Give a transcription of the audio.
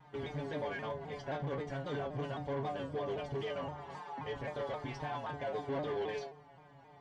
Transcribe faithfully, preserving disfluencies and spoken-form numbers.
Vicente Moreno está aprovechando la buena forma del jugador asturiano. El centrocampista ha marcado cuatro goles.